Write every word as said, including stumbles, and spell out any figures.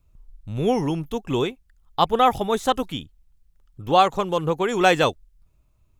মোৰ ৰুমটোক লৈ আপোনাৰ সমস্যাটো কি? দুৱাৰখন বন্ধ কৰি ওলাই যাওক।